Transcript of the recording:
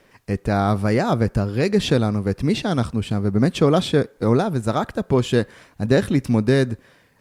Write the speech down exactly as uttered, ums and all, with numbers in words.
את ההוויה ואת הרגע שלנו ואת מי שאנחנו שם, ובאמת שעולה, שעולה וזרקת פה שהדרך להתמודד